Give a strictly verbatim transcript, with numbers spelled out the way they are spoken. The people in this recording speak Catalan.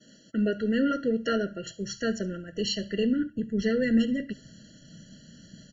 Embatumeu la tortada pels costats amb la mateixa crema i poseu-hi ametlla picada.